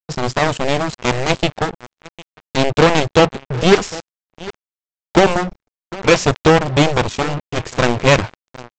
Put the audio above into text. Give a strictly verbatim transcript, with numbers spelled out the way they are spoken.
en Estados Unidos, en México, entró en el top diez como receptor de inversión extranjera.